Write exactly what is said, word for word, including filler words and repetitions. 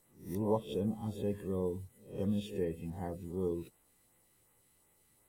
You watch them as they grow, demonstrating how to rule.